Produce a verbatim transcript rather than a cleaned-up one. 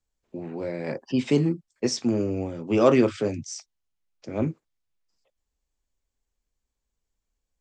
وفي فيلم اسمه وي ار يور فريندز. تمام.